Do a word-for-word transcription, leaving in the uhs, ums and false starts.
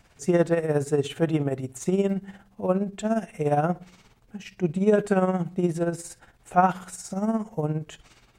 interessierte er sich für die Medizin und er studierte dieses Fachs und